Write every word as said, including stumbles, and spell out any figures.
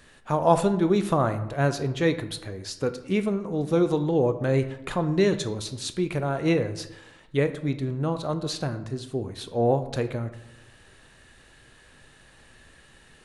How often do we find, as in Jacob's case, that even although the Lord may come near to us and speak in our ears, yet we do not understand his voice or take our